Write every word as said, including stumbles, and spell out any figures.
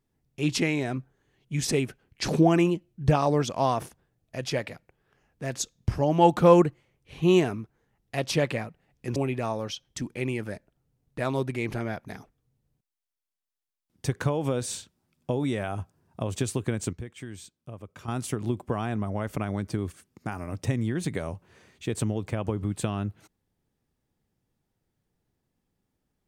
H A M, you save twenty dollars off at checkout. That's promo code HAM at checkout and twenty dollars to any event. Download the Game Time app now. Tecovas, oh yeah. I was just looking at some pictures of a concert Luke Bryan, my wife and I went to, I don't know, ten years ago. She had some old cowboy boots on.